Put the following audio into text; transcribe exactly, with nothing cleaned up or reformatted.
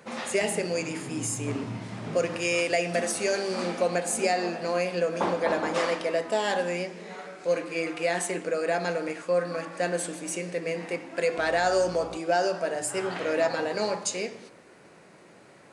Se hace muy difícil, porque la inversión comercial no es lo mismo que a la mañana y que a la tarde, porque el que hace el programa a lo mejor no está lo suficientemente preparado o motivado para hacer un programa a la noche.